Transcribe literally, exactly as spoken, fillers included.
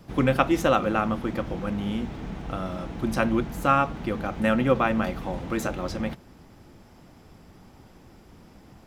คุณนะครับที่สละเวลามาคุยกับผมวันนี้คุณชันวุฒิทราบเกี่ยวกับแนวนโยบายใหม่ของบริษัทเราใช่ไหม